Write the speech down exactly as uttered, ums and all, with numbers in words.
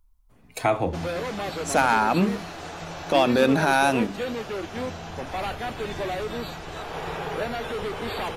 ครับผมสามก่อนเดินทาง